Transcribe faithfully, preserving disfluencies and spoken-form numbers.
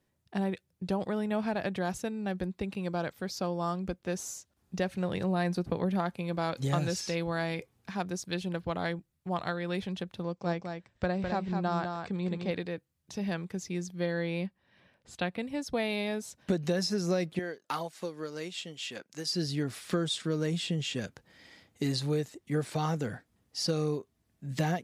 and I don't really know how to address it, and I've been thinking about it for so long, but this definitely aligns with what we're talking about yes. on this day where I have this vision of what I want our relationship to look like, like but I, but have, I have not, not communicated communi- it to him because he's very stuck in his ways. But this is like your alpha relationship. This is your first relationship is with your father. So that